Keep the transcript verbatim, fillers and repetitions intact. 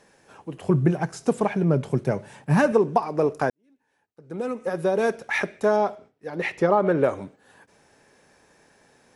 وتدخل بالعكس تفرح لما دخلتها. هذا البعض القليل قدمنا لهم اعذارات حتى يعني احتراما لهم.